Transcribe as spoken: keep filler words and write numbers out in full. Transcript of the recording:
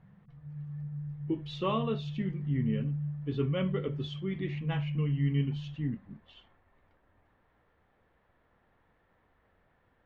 Uppsala Student Union is a member of the Swedish National Union of Students.